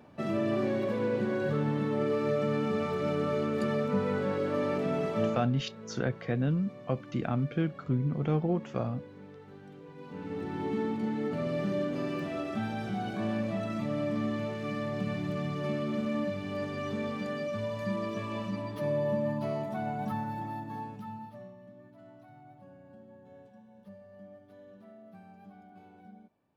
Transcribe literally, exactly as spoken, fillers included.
War nicht zu erkennen, ob die Ampel grün oder rot war.